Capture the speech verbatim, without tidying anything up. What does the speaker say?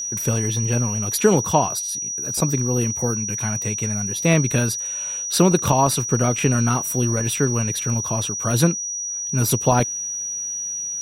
failures in general, you know, external costs. That's something really important to kind of take in and understand, because some of the costs of production are not fully registered when external costs are present. You know, supply